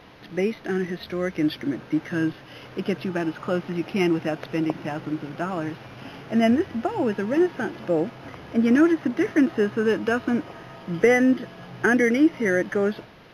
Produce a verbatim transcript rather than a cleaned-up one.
It's based on a historic instrument because it gets you about as close as you can without spending thousands of dollars. And then this bow is a Renaissance bow, and you notice the differences so that it doesn't bend underneath here. It goes